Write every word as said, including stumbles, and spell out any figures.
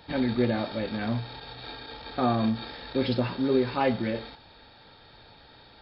one hundred grit out right now, um, which is a really high grit.